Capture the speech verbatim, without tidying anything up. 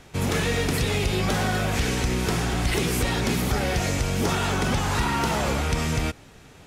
Redeemer, he set me free. Whoa.